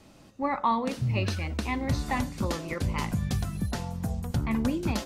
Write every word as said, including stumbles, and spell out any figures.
We're always patient and respectful of your pet, and we make